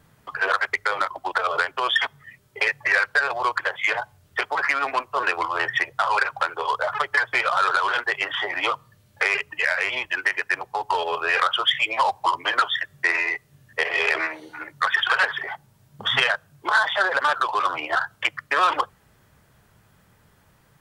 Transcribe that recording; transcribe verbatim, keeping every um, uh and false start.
lo que se respecta de una computadora. Entonces, este, hasta la burocracia se puede escribir un montón de boludeces. Ahora, cuando afecta a los laburantes en serio, eh, ahí tendré que tener un poco de raciocinio, o por lo menos este, eh, asesorarse. O sea, más allá de la macroeconomía, que quedó demostrado